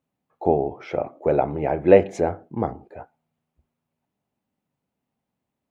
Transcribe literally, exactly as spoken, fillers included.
Co scha quell'amiaivlezza manca.